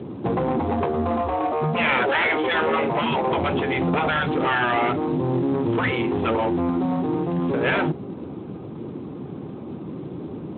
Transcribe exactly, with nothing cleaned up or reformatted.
Yeah, Dragon Share Ball, a bunch of these others are uh, free, so, so yeah.